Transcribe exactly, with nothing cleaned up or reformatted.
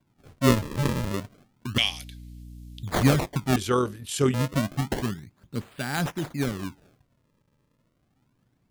for God, just to preserve it so you can keep free. The fastest way